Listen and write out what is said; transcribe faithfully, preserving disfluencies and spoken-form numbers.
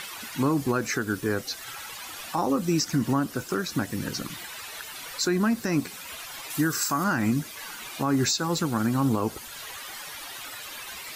low blood sugar dips, all of these can blunt the thirst mechanism. So you might think you're fine while your cells are running on low.